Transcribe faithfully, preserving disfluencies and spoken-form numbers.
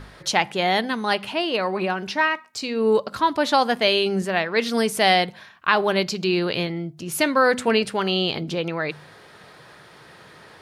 check in. I'm like, hey, are we on track to accomplish all the things that I originally said I wanted to do in December twenty twenty and January?